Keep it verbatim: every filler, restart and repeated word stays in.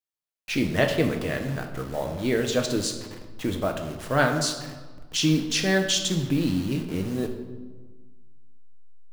She met him again after long years, just as she was about to leave France. She chanced to be in